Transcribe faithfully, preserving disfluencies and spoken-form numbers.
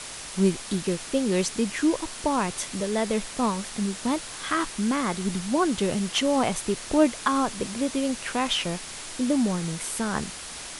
With eager fingers they drew apart the leather thongs and went half mad with wonder and joy as they poured out the glittering treasure in the morning sun.